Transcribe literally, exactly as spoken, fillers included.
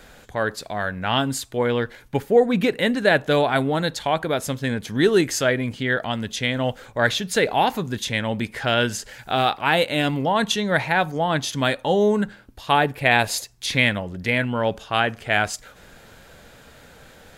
parts are non-spoiler. Before we get into that though, I want to talk about something that's really exciting here on the channel, or I should say off of the channel, because uh, I am launching or have launched my own podcast channel, the Dan Murrell Podcast.